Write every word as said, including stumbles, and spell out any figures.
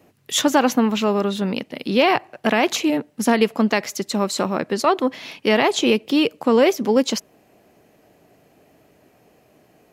Що зараз нам важливо розуміти? Є речі, взагалі в контексті цього всього епізоду, є речі, які колись були частиною